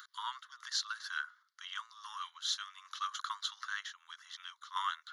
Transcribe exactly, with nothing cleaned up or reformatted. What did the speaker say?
Armed with this letter, the young lawyer was soon in close consultation with his new client.